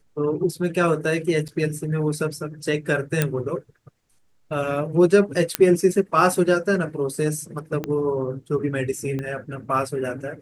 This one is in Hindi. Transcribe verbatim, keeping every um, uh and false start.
तो उसमें क्या होता है कि एचपीएलसी में वो सब सब चेक करते हैं वो लोग। अ, वो जब एचपीएलसी से पास हो जाता है ना प्रोसेस, मतलब वो जो भी मेडिसिन है अपना पास हो जाता है,